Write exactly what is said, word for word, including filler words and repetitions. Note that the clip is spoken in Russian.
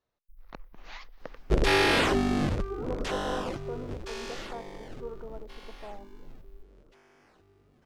Что они не помнят, дура говорит, и такая.